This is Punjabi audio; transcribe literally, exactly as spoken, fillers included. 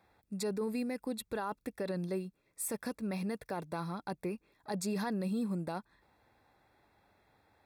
ਜਦੋਂ ਵੀ ਮੈਂ ਕੁੱਝ ਪ੍ਰਾਪਤ ਕਰਨ ਲਈ ਸਖ਼ਤ ਮਿਹਨਤ ਕਰਦਾ ਹਾਂ ਅਤੇ ਅਜਿਹਾ ਨਹੀਂ ਹੁੰਦਾ,